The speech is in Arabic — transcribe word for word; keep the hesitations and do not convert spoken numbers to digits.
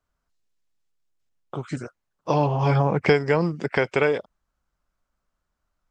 كوكي ده. اه كانت جامدة، كانت رايقة.